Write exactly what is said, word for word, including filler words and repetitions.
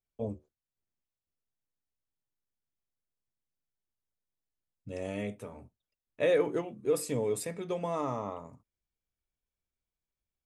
Bom, né, então. É, eu, eu, eu, assim, ó, eu sempre dou uma.